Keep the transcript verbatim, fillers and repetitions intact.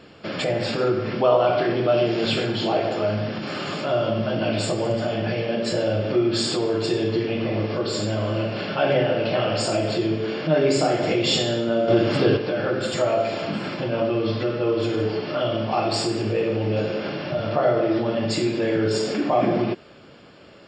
transferred well after anybody in this room's lifetime, um, and not just a one-time payment to boost or to do anything with personnel. And I mean on the county side too. Uh, the citation, uh, the, the, the Hertz truck, you know, those those are um, obviously debatable, but uh, priority one and two there is probably